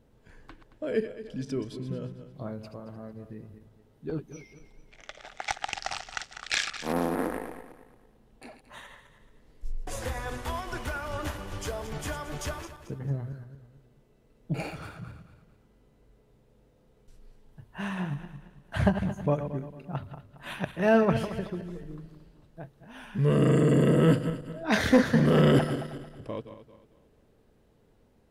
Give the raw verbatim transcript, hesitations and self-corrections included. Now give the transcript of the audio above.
Ej, lige stå sådan her. Ej, jeg tror, jeg har en idé. Jo. Den her. Fuck you. Ja, hvor er det? Pause.